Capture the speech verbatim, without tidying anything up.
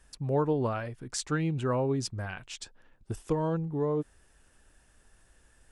Mortal life, extremes are always matched. The thorn grows